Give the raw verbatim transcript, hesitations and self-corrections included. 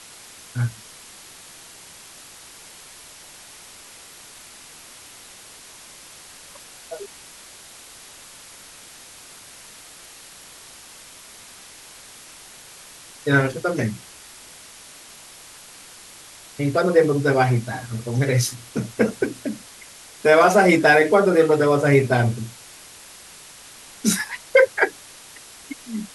Ah, y en la noche también. ¿En cuánto tiempo tú te vas a agitar al comer eso? ¿Te vas a agitar? ¿En cuánto tiempo te vas a agitar tú?